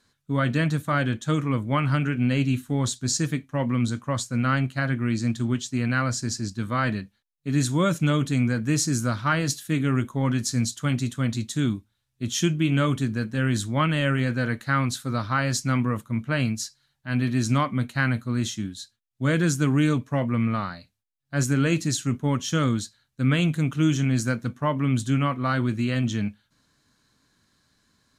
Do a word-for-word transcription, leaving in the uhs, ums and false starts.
who identified a total of one hundred eighty-four specific problems across the nine categories into which the analysis is divided. It is worth noting that this is the highest figure recorded since twenty twenty-two. It should be noted that there is one area that accounts for the highest number of complaints, and it is not mechanical issues. Where does the real problem lie? As the latest report shows, the main conclusion is that the problems do not lie with the engine,